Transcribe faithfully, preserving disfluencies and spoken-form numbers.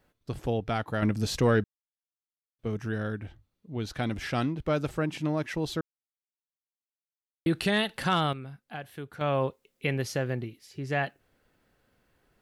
the full background of the story. Baudrillard was kind of shunned by the French intellectual circle. You can't come at Foucault in the seventies. He's at